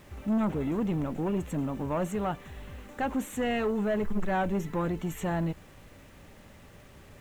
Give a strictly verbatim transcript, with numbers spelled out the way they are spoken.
Mnogo ljudi, mnogo ulica, mnogo vozila. Kako se u velikom gradu izboriti sa ne...